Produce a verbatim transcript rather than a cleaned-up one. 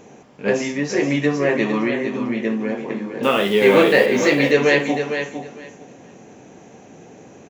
And if you say medium rare, they will really do medium rare for you. Not like here, right? Even that, you say medium rare, medium rare food.